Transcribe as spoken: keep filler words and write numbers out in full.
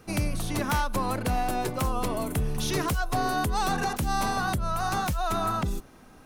شي هوا ردار شي هوا